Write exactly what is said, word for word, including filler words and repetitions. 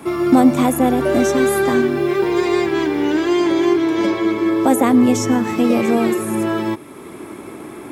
منتظرت نشستم، بازم یه شاخه رز